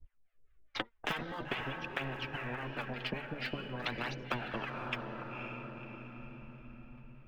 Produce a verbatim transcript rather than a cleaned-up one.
اما به هیچ وجه قرار به حکمت میشد ما را دست بردارد.